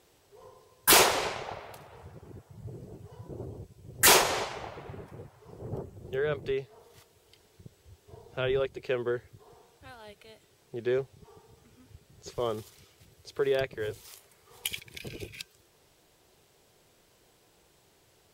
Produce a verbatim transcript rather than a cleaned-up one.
You're empty. How do you like the Kimber? I like it. You do? Mm-hmm. It's fun. It's pretty accurate.